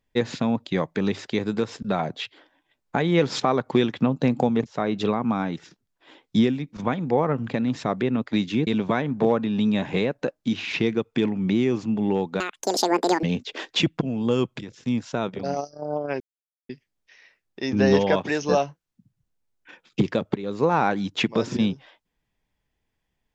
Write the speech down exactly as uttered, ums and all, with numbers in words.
direção aqui, ó, pela esquerda da cidade. Aí eles falam com ele que não tem como ele sair de lá mais. E ele vai embora, não quer nem saber, não acredita. Ele vai embora em linha reta e chega pelo mesmo lugar que ele chegou anteriormente. Tipo um loop, assim, sabe? Ah, e daí ele fica preso Nossa, lá. fica preso lá. E tipo Maneiro. assim,